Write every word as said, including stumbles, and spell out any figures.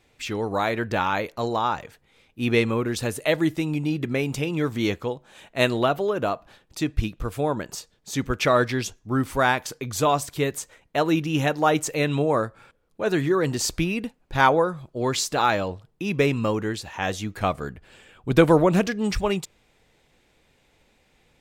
Sure ride or die alive. eBay Motors has everything you need to maintain your vehicle and level it up to peak performance. Superchargers, roof racks, exhaust kits, L E D headlights, and more. Whether you're into speed, power, or style, eBay Motors has you covered. With over one hundred twenty